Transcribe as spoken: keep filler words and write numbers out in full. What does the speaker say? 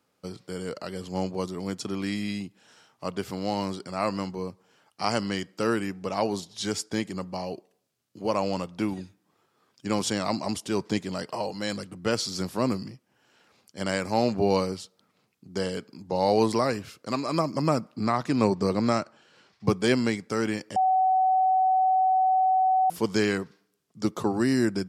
that I guess one boys that went to the league or different ones. And I remember I had made thirty, but I was just thinking about what I want to do. Yeah. You know what I'm saying? I'm, I'm still thinking like, oh, man, like the best is in front of me. And I had homeboys that ball was life. And I'm, I'm not I'm not knocking no Doug. I'm not, but they make thirty and for their the career that